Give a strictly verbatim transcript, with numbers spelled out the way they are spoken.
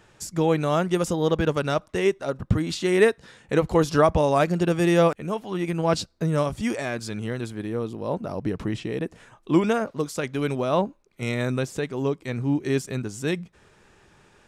going on. Give us a little bit of an update. I'd appreciate it. And of course, drop a like into the video, and hopefully you can watch, you know, a few ads in here in this video as well. That will be appreciated. Luna looks like doing well, and let's take a look at who is in the Zig.